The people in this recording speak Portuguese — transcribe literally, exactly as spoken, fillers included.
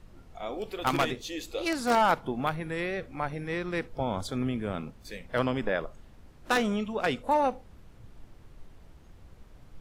A ultradireitista. Mari... Exato, Marine, Marine Le Pen, se eu não me engano. Sim. É o nome dela. Tá indo aí. Qual a...